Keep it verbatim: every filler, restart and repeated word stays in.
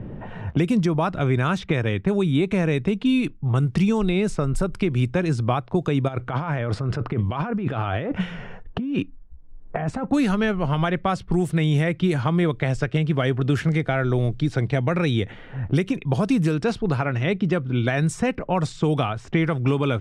लेकिन जो बात अविनाश कह रहे थे वो ये कह रहे थे कि मंत्रियों ने संसद के भीतर इस बात को कई बार कहा है और संसद के बाहर भी कहा है कि ऐसा कोई हमें हमारे पास प्रूफ नहीं है कि हम ये कह सकें कि वायु प्रदूषण के कारण लोगों की संख्या बढ़ रही है। लेकिन बहुत ही दिलचस्प उदाहरण है कि जब लैंसेट और सोगा स्टेट ऑफ ग्लोबल